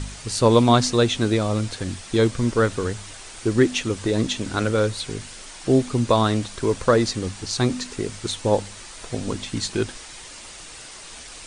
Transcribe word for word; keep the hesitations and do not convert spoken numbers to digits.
The solemn isolation of the island tomb, the open breviary, the ritual of the ancient anniversary, all combined to appraise him of the sanctity of the spot upon which he stood.